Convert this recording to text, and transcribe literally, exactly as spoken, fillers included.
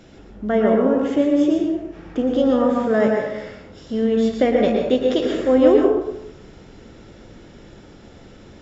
buy your own fancy, thinking of like he will spend like decades for you.